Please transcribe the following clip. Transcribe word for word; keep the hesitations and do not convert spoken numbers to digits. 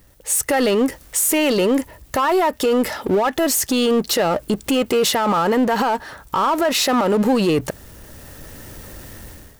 Sculling, selling, kayaking, water skiing च इत्येतेषाम् आनन्दः आवर्षम् अनुभूयेत्।